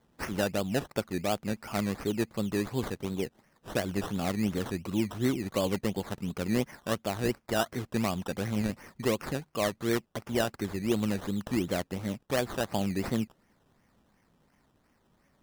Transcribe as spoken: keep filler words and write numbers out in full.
زیادہ مفت تقریبات میں کھانے سے ڈس فنڈیج ہو سکیں گے۔ سیلویشن آرمی جیسے گروپ بھی رکاوٹوں کو ختم کرنے اور تحریک کا اہتمام کر رہے ہیں جو اکثر کارپوریٹ عطیات کے ذریعے منظم کیے جاتے ہیں۔ ٹیلسا فاؤنڈیشن